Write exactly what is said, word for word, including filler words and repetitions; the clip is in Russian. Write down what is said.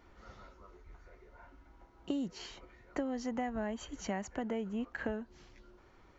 ich тоже давай сейчас подойди к